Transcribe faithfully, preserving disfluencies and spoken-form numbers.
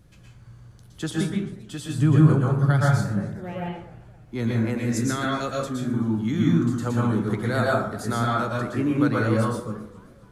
Just, just, be, just, just do, do it, don't procrastinate. Right. And, and, and it's, it's not up to you to tell me to pick it up. It's not up to anybody else but